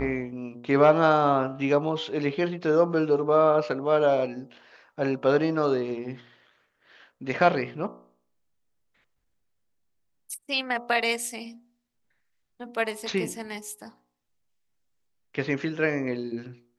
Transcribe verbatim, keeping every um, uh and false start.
en que van a, digamos, el ejército de Dumbledore va a salvar al, al padrino de, de Harry, ¿no? Sí, me parece. Me parece que es Sí, en esta. que se infiltran en el,